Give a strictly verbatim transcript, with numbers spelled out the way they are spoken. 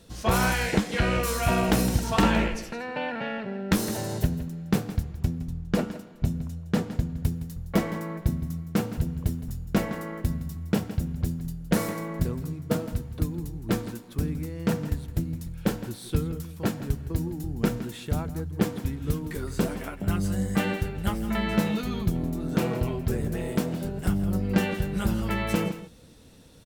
Find your own fight. Tell me about the dough, is the twig in his beak, the surf on your bow, and the shark that waits below. Cause I got nothing, nothing to lose, oh baby.